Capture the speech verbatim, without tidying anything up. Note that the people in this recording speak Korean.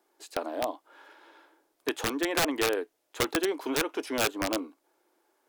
쓰잖아요. 근데 전쟁이라는 게 절대적인 군사력도 중요하지만은